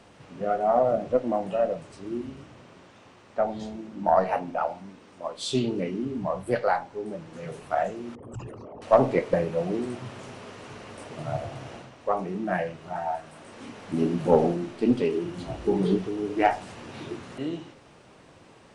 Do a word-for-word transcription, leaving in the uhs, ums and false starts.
Do đó rất mong các đồng chí trong mọi hành động, mọi suy nghĩ, mọi việc làm của mình đều phải quán triệt đầy đủ uh, quan điểm này và nhiệm vụ chính trị của Ủy Trung ương giao.